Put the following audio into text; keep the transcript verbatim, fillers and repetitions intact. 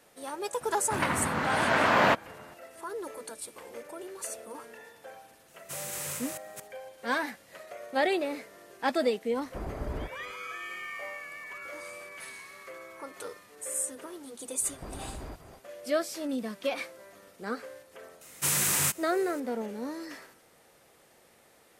やめてくださいよ先輩。ファンの子たちが怒りますよ。ん？ああ、悪いね。後で行くよ。ほんとすごい人気ですよね。女子にだけな。何なんだろうな。